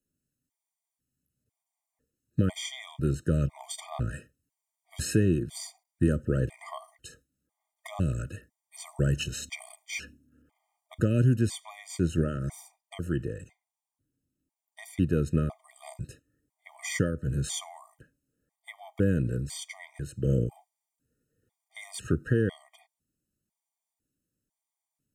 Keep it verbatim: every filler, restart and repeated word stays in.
My shield is God Most High, who saves the upright in heart. God is a righteous judge, God who displays his wrath every day. If he does not relent, he will sharpen his sword, he will bend and string his bow. He has prepared